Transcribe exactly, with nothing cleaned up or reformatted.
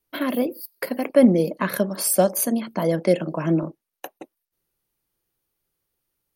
Cymharu, cyferbynnu a chyfosod syniadau awduron gwahanol.